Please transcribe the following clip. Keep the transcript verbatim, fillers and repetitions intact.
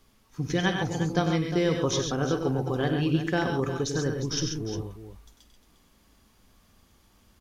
Funcionan conjuntamente o por separado como coral lírica u orquesta de pulso y púa.